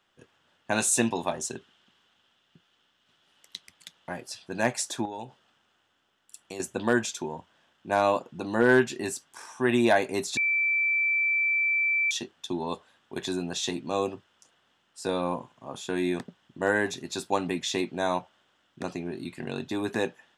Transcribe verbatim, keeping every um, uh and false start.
kind of simplifies it. Alright, the next tool is the merge tool. Now, the merge is pretty, it's just shape tool, which is in the shape mode. So, I'll show you. Merge, it's just one big shape now. Nothing that you can really do with it.